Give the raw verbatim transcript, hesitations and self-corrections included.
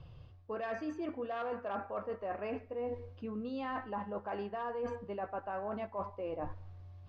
Por allí circulaba el transporte terrestre que unía las localidades de la Patagonia costera.